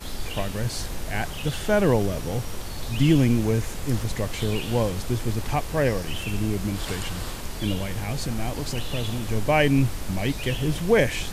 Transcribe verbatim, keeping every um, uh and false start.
progress at the federal level dealing with infrastructure woes. This was a top priority for the new administration in the White House, and now it looks like President Joe Biden might get his wish.